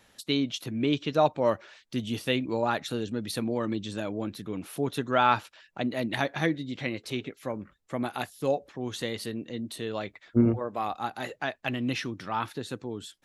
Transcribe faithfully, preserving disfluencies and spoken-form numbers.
stage to make it up, or did you think, well, actually there's maybe some more images that I want to go and photograph, and and how, how did you kind of take it from from a, a thought process in, into like mm. more of a, a, a an initial draft, I suppose?